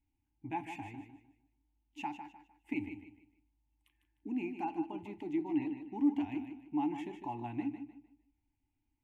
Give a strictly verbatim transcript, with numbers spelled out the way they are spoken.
ব্যবসায়ী চাক ফিনি। উনি তার উপার্জিত জীবনের পুরোটাই মানুষের কল্যাণে